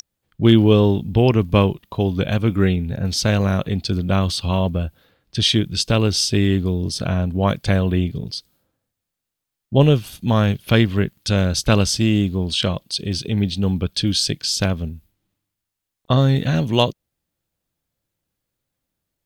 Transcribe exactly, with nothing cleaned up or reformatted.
We will board a boat called the Evergreen and sail out into the Dowse Harbour to shoot the Steller's sea eagles and white-tailed eagles. One of my favourite uh, Steller sea eagle shots is image number two six seven. I have lots